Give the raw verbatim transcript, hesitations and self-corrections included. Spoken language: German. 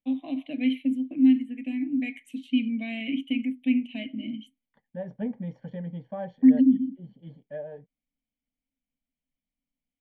auch oft, aber ich versuche immer, diese Gedanken wegzuschieben, weil ich denke, es bringt halt nichts. Nein, es bringt nichts, verstehe mich nicht falsch. Mhm. Ich, ich, ich, äh,